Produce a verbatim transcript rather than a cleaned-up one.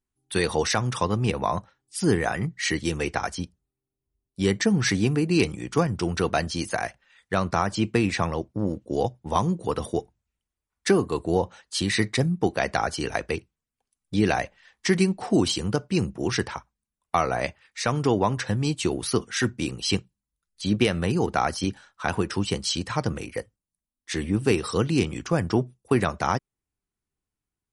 最后商朝的灭亡自然是因为妲己。也正是因为《列女传》中这般记载，让妲己背上了误国亡国的祸。这个锅其实真不该妲己来背。一来，制定酷刑的并不是他；二来，商纣王沉迷酒色是秉性，即便没有妲己，还会出现其他的美人。至于为何《列女传》中会让妲